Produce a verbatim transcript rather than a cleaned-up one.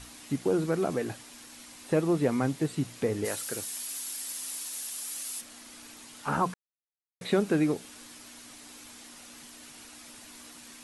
Si puedes verla, vela. Cerdos, diamantes y peleas, creo. Ah, ok. Acción, te digo.